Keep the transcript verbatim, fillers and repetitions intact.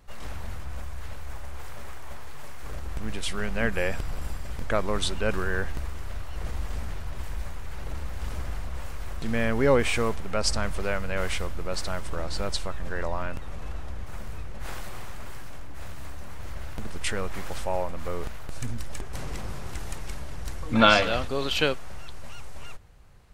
We just ruined their day. God, Lords of the Dead were here. Dude, man, we always show up at the best time for them, and they always show up at the best time for us. That's fucking great align. Look at the trail of people following the boat. Nice. Down goes the ship.